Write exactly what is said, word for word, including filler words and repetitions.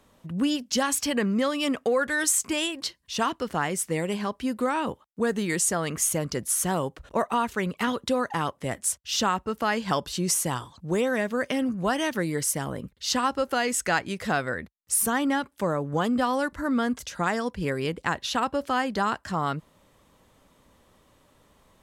We just hit a million orders stage. Shopify's there to help you grow. Whether you're selling scented soap or offering outdoor outfits, Shopify helps you sell. Wherever and whatever you're selling, Shopify's got you covered. Sign up for a one dollar per month trial period at shopify dot com.